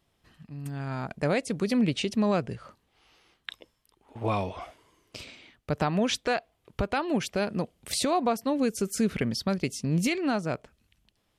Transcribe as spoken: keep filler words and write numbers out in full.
Давайте будем лечить молодых. Вау. Потому что, потому что ну, все обосновывается цифрами. Смотрите, неделю назад